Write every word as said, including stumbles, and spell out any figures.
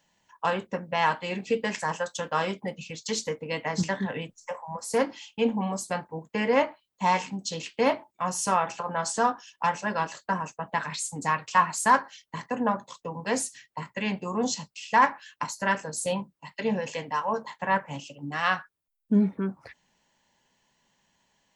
оюутан бай. Одоо ерөнхийдөө залуучууд оюутнууд их ирж штэ. Тэгээд ажиллах үедтэй хүмүүс байна. Энэ хүмүүс маань бүгдээрээ тайламжилтэй олсон орлогоноосоо орлогыг олохтой холбоотой гарсан зарлаа хасаад татвар ногдох дүнгээс татрын дөрвөн шатлалаар Австрали улсын татрын хуулийн дагуу татраа тайлгнаа.